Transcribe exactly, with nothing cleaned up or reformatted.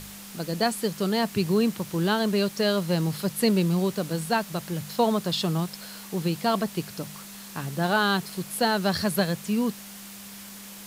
בגדה סרטוני הפיגועים פופולריים ביותר והם מופצים במהירות הבזק בפלטפורמות השונות ובעיקר בטיקטוק. ההדרה, התפוצה והחזרתיות